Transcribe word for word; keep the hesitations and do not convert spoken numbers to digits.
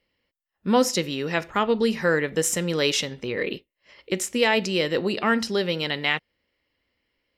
Most of you have probably heard of the simulation theory. It's the idea that we aren't living in a natural